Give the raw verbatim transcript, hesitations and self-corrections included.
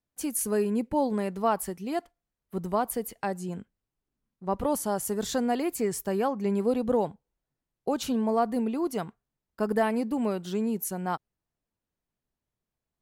свои неполные двадцать лет в двадцать один. Вопрос о совершеннолетии стоял для него ребром. Очень молодым людям, когда они думают жениться на